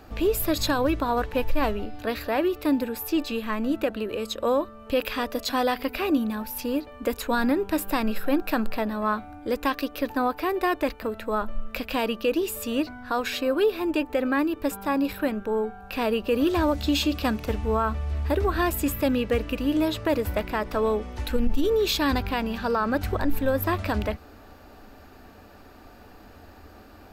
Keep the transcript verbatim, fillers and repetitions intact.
پێی سەرچاوەی باوەڕپێکراوی ڕێکخراوی تەندروستی جیهانی دبلیو ئێچ ئۆ پێکهاتە چالاکەکانی ناوسیر دەتوانن پەستانی خوێن کەم بکەنەوە لە تاقیکردنەوەکاندا دەرکەوتووە کە کاریگەری سیر هاوشێوەی هەندێک دەرمانی پەستانی خوێن بوو و کاریگەری لاوەکیشی کەمتر بووە. هەروەها سیستەمی بەرگری لەش بەرز دەکاتەوە و توندی نیشانەکانی هەڵامەت و ئەنفلۆزا کەم دەکات.